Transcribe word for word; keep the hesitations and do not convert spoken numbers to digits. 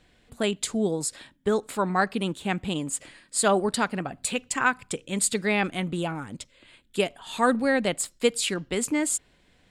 play tools built for marketing campaigns. So we're talking about TikTok to Instagram and beyond. Get hardware that fits your business